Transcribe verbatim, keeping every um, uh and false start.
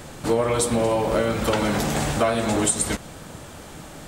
Govorili smo o eventualnim daljim mogućnostima.